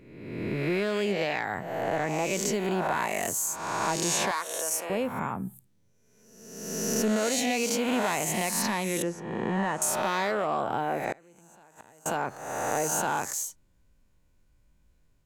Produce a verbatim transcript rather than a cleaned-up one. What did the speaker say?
really there, that our negativity bias uh, distracts us away from. So notice your negativity bias next time you're just in that spiral of everything sucks, I suck, life sucks.